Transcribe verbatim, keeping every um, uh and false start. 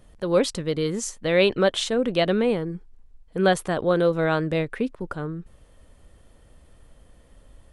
The worst of it is, there ain't much show to get a man, unless that one over on Bear Creek will come.